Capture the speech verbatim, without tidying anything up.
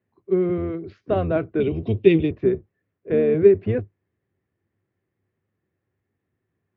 ııı, standartları, hukuk devleti, eee, ve piyas